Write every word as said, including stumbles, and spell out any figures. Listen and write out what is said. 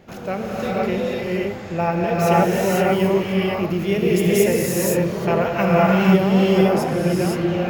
La nexia di diviene este sexo para amar y